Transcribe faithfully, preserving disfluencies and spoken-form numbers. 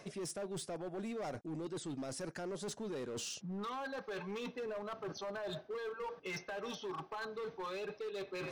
Manifiesta Gustavo Bolívar, uno de sus más cercanos escuderos. No le permiten a una persona del pueblo estar usurpando el poder que le pertenece